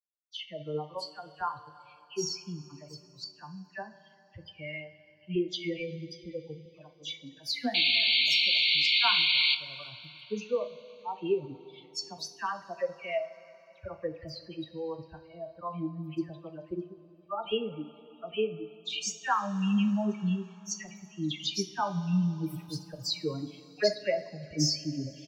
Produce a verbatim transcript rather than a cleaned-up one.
Cioè, l'avrò saltato e sì, magari sono stanca perché leggere e leggere comunque la concentrazione, magari la sera sono stanca perché ho lavorato tutto il giorno, va bene, sono stanca perché però quel testo risorta, eh, però mi ho modificato la pellicola, va bene, va bene, ci sta un minimo di sacrificio, ci sta un minimo di frustrazione, questo è comprensibile.